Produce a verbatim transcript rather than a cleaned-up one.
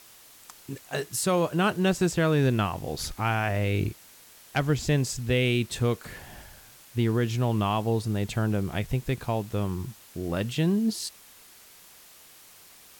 So not necessarily the novels. I, ever since they took the original novels and they turned them, I think they called them legends.